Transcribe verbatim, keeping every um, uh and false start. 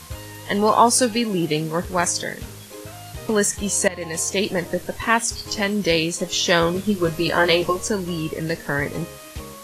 and will also be leaving Northwestern. Polisky said in a statement that the past ten days have shown he would be unable to lead in the current environment.